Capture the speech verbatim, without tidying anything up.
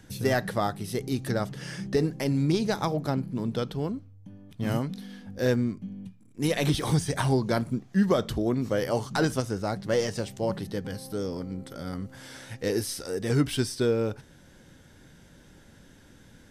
Sehr quakig, sehr ekelhaft. Denn einen mega arroganten Unterton, ja, mhm. ähm, nee, eigentlich auch einen sehr arroganten Überton, weil auch alles, was er sagt, weil er ist ja sportlich der Beste und ähm, er ist äh, der Hübscheste.